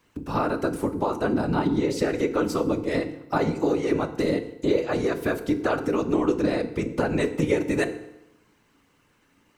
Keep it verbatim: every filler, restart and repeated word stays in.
ಭಾರತದ ಫುಟ್ಬಾಲ್ ತಂಡನ ಏಷ್ಯಾಡ್ಗೆ ಕಳಿಸೋ ಬಗ್ಗೆ I O A ಮತ್ತೆ ಎ ಐ ಎಫ್ ಎಫ್ ಕಿತ್ತಾಡ್ತಿರೋದು ನೋಡಿದ್ರೆ ಪಿತ್ತ ನೆತ್ತಿಗೇರ್ತಿದೆ.